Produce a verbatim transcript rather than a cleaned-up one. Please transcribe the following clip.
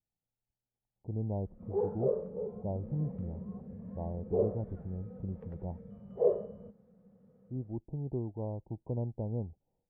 그는 나의 지침이고 나의 힘이시며 나의 노래가 되시는 분이십니다. 이 모퉁이 돌과 굳건한 땅은